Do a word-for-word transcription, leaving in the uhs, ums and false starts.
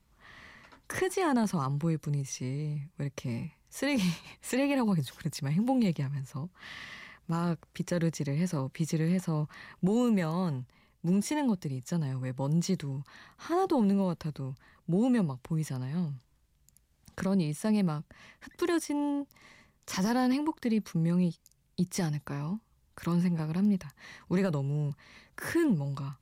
크지 않아서 안 보일 뿐이지 왜 이렇게 쓰레기, 쓰레기라고 하긴 좀 그렇지만 행복 얘기하면서 막 빗자루질을 해서 비질을 해서 모으면 뭉치는 것들이 있잖아요. 왜 먼지도 하나도 없는 것 같아도 모으면 막 보이잖아요. 그런 일상에 막 흩뿌려진 자잘한 행복들이 분명히 있지 않을까요? 그런 생각을 합니다. 우리가 너무 큰 뭔가